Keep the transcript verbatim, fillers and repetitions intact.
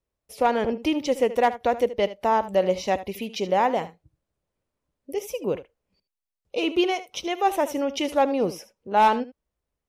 soană în timp ce se trag toate petardele și artificiile alea? Desigur. Ei bine, cineva s-a sinucis la Mews, la